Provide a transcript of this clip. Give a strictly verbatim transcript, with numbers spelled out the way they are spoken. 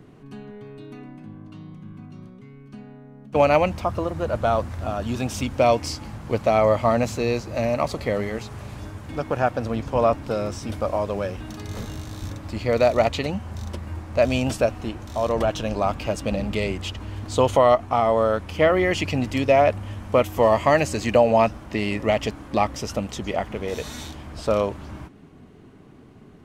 So, and I want to talk a little bit about uh, using seatbelts with our harnesses and also carriers. Look what happens when you pull out the seatbelt all the way. Do you hear that ratcheting? That means that the auto ratcheting lock has been engaged. So for our carriers, you can do that, but for our harnesses, you don't want the ratchet lock system to be activated. So